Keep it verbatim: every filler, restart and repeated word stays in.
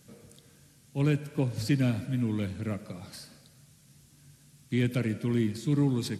oletko sinä minulle rakas? Pietari tuli surullisen